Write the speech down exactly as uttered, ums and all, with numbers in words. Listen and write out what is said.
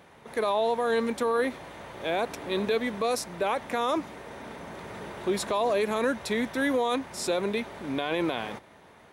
Look at all of our inventory at N W bus dot com. Please call eight hundred, two three one, seven zero nine nine.